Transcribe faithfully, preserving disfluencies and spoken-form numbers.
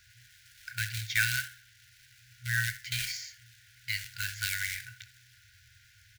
Khadijah, Myrtis, and Azariah.